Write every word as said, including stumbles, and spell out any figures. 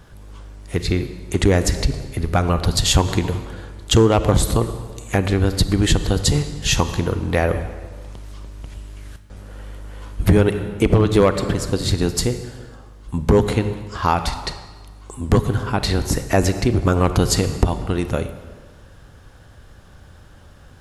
এটি এটিও অ্যাডজেক্টিভ, এটি বাংলা অর্থ হচ্ছে সংকীর্ণ। চৌড়া প্রস্তর অ্যান্টোনিম হচ্ছে বিপরীত শব্দ হচ্ছে সংকীর্ণ, ন্যারো। এরপর যে ওয়ার্ডটি প্রেস করছে সেটি হচ্ছে ব্রোকেন হার্টেড। ব্রোকেন হার্টেড হচ্ছে অ্যাডজেক্টিভ, বাংলা অর্থ হচ্ছে ভগ্ন হৃদয়।